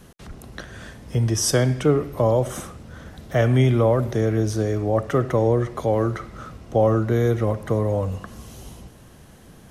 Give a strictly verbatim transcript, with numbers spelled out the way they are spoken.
In the center of Emmeloord there is a water tower called Poldertoren.